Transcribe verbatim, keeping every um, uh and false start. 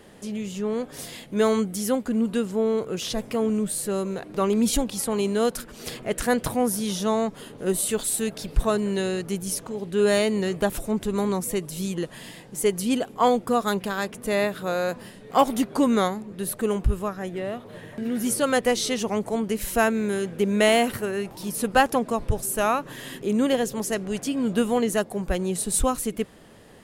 Illusions, mais en disant que nous devons, chacun où nous sommes, dans les missions qui sont les nôtres, être intransigeants sur ceux qui prônent des discours de haine, d'affrontement dans cette ville. Cette ville a encore un caractère euh, hors du commun de ce que l'on peut voir ailleurs. Nous y sommes attachés, je rencontre des femmes, des mères euh, qui se battent encore pour ça, et nous, les responsables politiques, nous devons les accompagner. Ce soir, c'était